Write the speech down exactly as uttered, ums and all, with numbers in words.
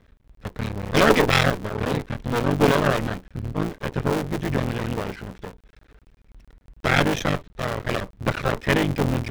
حالا که برای فیلم گلا برای اون اتفاقی که تو جام جهانی براشون افتاد بعدش حالا به خاطر اینکه اون